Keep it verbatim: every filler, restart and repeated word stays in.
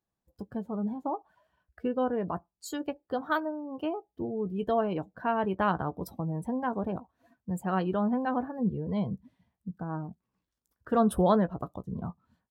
계속해서는 해서 그거를 맞추게끔 하는 게 또 리더의 역할이다라고 저는 생각을 해요. 근데 제가 이런 생각을 하는 이유는 그러니까 그런 조언을 받았거든요.